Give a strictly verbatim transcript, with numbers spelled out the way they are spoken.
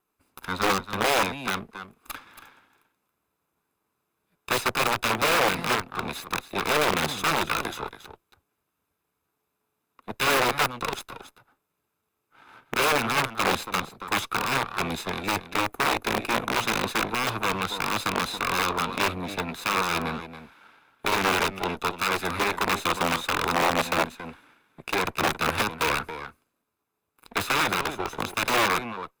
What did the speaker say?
Hän sanoi, että niin, että tässä tarvitaan verojen tarttumista ja elämän solidaarisuutta. Että verojen on taustausta. Verojen auttamista, koska auttamiseen liittyy kuitenkin usein sen vahvemmassa asemassa olevan ihmisen salainen velvoitetunto tai sen heikommassa asemassa olevan ihmisen kiertämätön häpeä. Ja solidaarisuus on sitä